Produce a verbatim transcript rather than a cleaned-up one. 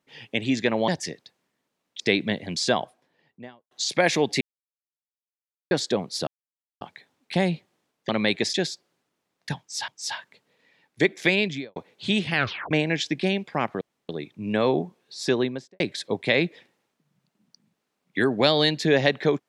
and he's going to want that's it. Statement himself. Now, special teams just don't suck. Okay? Want to make us just don't suck. suck. Vic Fangio, he has managed the game properly. No silly mistakes, okay? You're well into a head coach